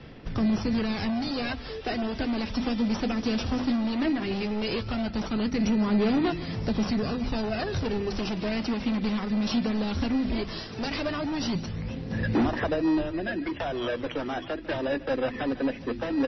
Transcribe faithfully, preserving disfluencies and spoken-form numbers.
مصادر أمنية فإنه تم الاحتفاظ بسبعة أشخاص لمنعهم إقامة صلاة الجمعة اليوم. تفاصيل أوفى وآخر المستجدات وفينا بها عبد المجيد الخروبي. مرحبا عبد المجيد. مرحبا منال. بالفعل مثل ما أشرت على إثر حالة الاحتفال